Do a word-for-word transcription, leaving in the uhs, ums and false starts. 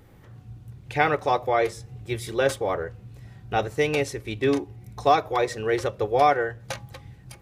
Counterclockwise gives you less water. Now the thing is, if you do clockwise and raise up the water,